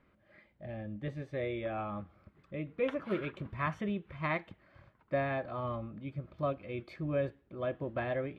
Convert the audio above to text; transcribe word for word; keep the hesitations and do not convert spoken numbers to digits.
And this is a, uh, a basically a capacity pack that um, you can plug a two S LiPo battery